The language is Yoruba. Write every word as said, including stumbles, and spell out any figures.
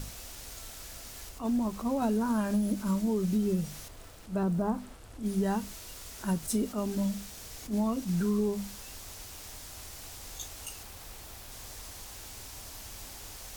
Ọmọ kan wà láàárín àwọn òbí rẹ̀, bàbá, ìyá àti ọmọ wọn dúró.